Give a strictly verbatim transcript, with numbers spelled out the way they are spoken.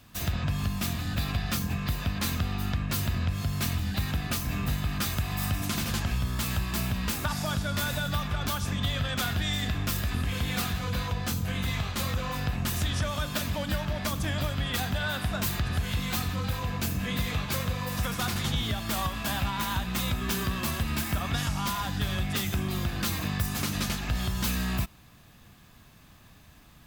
Parfois je me demande comment je finirai ma vie. Finir en dodo, finir en dodo. Si j'aurais plein de pognon, mon dentier remis à neuf. Finir en dodo, finir en dodo. Je veux pas finir comme un rat d'égout, comme un rat de d'égout.